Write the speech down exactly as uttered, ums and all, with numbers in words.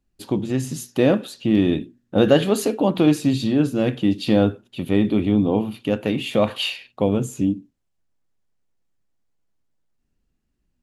Descobri esses tempos que, na verdade, você contou esses dias, né, que tinha que veio do Rio Novo, fiquei até em choque. Como assim?